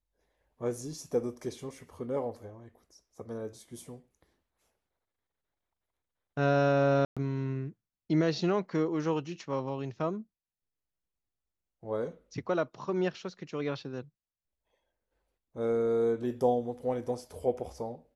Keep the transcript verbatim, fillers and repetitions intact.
Vas-y, si t'as d'autres questions, je suis preneur en vrai, hein, écoute, ça mène à la discussion. Euh, hum, imaginons qu'aujourd'hui, tu vas avoir une femme. Ouais. C'est quoi la première chose que tu regardes chez elle? Euh, les dents, moi pour moi les dents c'est trop important.